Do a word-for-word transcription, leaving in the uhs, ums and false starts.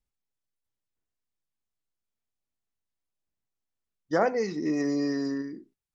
Yani e,